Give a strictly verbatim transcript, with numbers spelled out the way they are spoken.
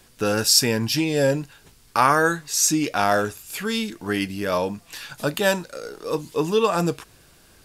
The Sangean R C R three radio, again, a, a little on the